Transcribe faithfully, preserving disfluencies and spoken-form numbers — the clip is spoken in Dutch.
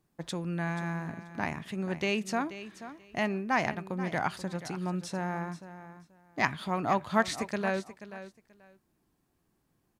Toen uh, nou ja, gingen we daten. En nou ja, dan kom je erachter dat iemand uh, ja, gewoon ook hartstikke leuk